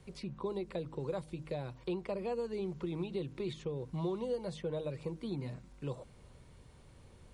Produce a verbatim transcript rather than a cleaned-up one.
Chicone Calcográfica, encargada de imprimir el peso, moneda nacional argentina. Los